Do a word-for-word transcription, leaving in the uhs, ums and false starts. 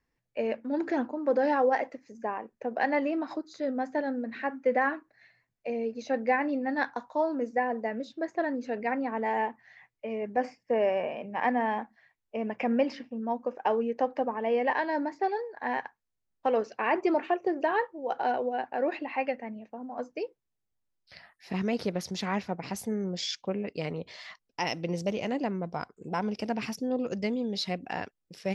آآ ممكن أكون باضيّع وقت في الزعل، طَب أنا ليه ما آخُدش مثلًا من حد دعم آآ يشجّعني إن أنا أقاوم الزعل ده، مش مثلًا يشجّعني على آآ بس آه إن أنا آآ ما أكمّلش في الموقف أو يطبطب عليّا، لأ أنا مثلًا آآ خلاص أعدّي مرحلة الزعل وأ وأروح لحاجة تانية، فاهمة قصدي؟ فهماكِ، بس مش عارفة، باحس إن مش كل يعني، أ بالنسبة لي أنا لمّا ب باعمل كده باحس إنه اللي قدّامي مش هيبقى